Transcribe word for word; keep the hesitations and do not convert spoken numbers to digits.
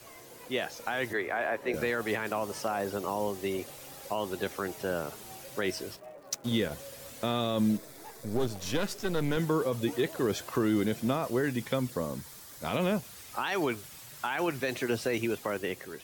Yes, I agree. I, I think yeah. they are behind all the size and all of the all of the different uh, races. Yeah. Um, was Justin a member of the Icarus crew? And if not, where did he come from? I don't know. I would I would venture to say he was part of the Icarus